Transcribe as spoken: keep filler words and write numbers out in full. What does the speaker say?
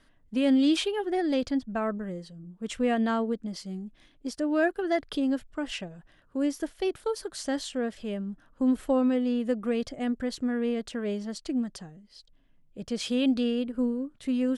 The unleashing of their latent barbarism, which we are now witnessing, is the work of that King of Prussia, who is the faithful successor of him whom formerly the great Empress Maria Theresa stigmatized. It is he indeed who, to use